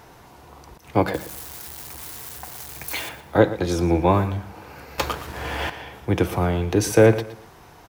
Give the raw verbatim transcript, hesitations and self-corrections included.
Okay. All right, let's just move on. We define this set